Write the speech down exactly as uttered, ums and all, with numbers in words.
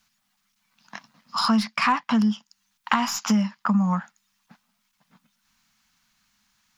Chuir capaill easta go mór.